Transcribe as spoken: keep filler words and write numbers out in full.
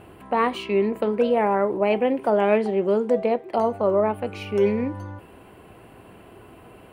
passion fill the air. Vibrant colors reveal the depth of our affection.